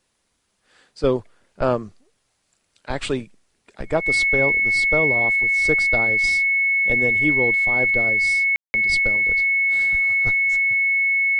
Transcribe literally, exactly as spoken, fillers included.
So um, actually, I got the spell the spell off with six dice, and then he rolled five dice and dispelled it.